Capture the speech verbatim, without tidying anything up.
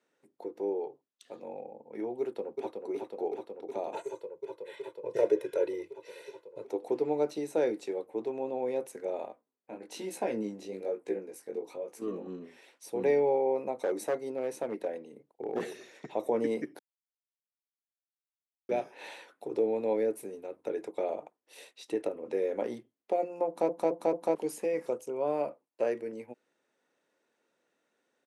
いっこと、あのヨーグルトのパックいっことかを食べてたり、あと子供が小さいうちは子供のおやつがあの小さい人参が売ってるんですけど、皮付きの、うんうん、それをなんかウサギの餌みたいにこう箱にが子供のおやつになったりとかしてたので、まあ、一般の価格生活はだいぶ日本